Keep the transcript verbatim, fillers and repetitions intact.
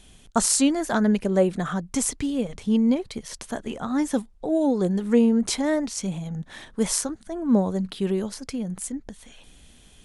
As soon as Anna Mikhaïlovna had disappeared, he noticed that the eyes of all in the room turned to him with something more than curiosity and sympathy.